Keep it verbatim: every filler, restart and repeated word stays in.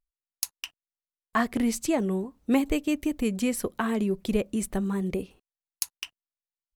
Akristiano metĩkĩtie atĩ Jesũ ariũkire Easter Monday.